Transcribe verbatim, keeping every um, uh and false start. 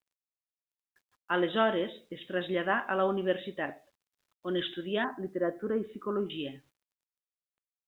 Aleshores es traslladà a la universitat, on estudià literatura i psicologia.